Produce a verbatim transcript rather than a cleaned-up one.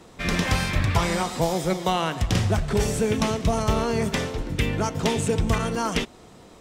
La cosa man, la cosa man vai, la cosa man la